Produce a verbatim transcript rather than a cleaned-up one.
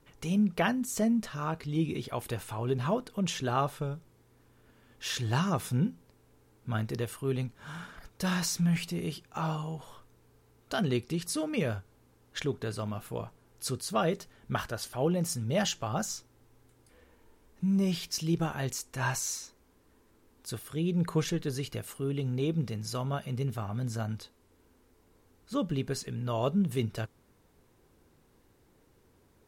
Den ganzen Tag liege ich auf der faulen Haut und schlafe. »Schlafen?« meinte der Frühling. »Das möchte ich auch.« »Dann leg dich zu mir«, schlug der Sommer vor. »Zu zweit macht das Faulenzen mehr Spaß?« »Nichts lieber als das.« Zufrieden kuschelte sich der Frühling neben den Sommer in den warmen Sand. So blieb es im Norden Winter.